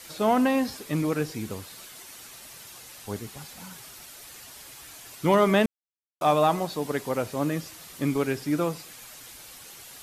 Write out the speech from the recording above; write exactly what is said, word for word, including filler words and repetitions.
corazones endurecidos. Puede pasar. Normalmente hablamos sobre corazones endurecidos